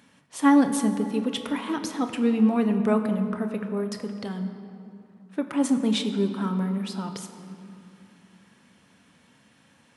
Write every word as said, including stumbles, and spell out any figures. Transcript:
Silent sympathy which perhaps helped Ruby more than broken and perfect words could have done, for presently she grew calmer in her sobs.